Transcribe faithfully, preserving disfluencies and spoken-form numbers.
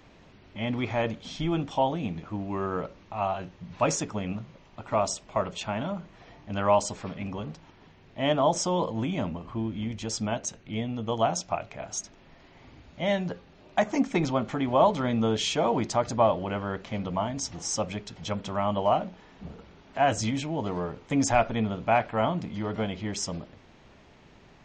And we had Hugh and Pauline, who were uh, bicycling across part of China, and they're also from England. And also Liam, who you just met in the last podcast. And I think things went pretty well during the show. We talked about whatever came to mind, so the subject jumped around a lot. As usual, there were things happening in the background. You are going to hear some